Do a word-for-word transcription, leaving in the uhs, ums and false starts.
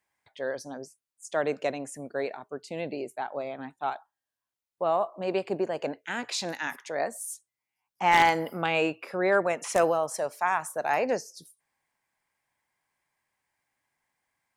actors, and I was started getting some great opportunities that way. And I thought, well, maybe I could be like an action actress. And my career went so well so fast that I just